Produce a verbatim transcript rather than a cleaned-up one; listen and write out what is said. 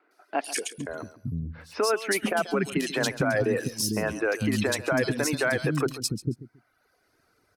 Extra. So let's recap what a ketogenic diet is. And a ketogenic diet is any diet that puts